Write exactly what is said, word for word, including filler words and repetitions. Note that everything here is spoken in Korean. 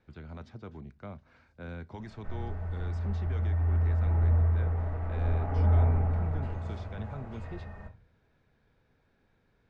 제가 하나 찾아보니까 에, 거기서도 에, 삼십여 개국을 대상으로 했는데 에, 주간 평균 독서 시간이 한국은 세 시간